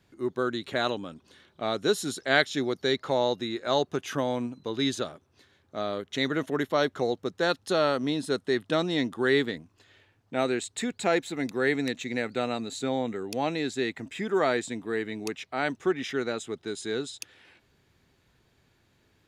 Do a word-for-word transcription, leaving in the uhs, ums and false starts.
Uberti cattlemen. Uh, this is actually what they call the El Patron Baliza, uh, chambered in forty-five Colt, but that uh, means that they've done the engraving. Now there's two types of engraving that you can have done on the cylinder. One is a computerized engraving, which I'm pretty sure that's what this is.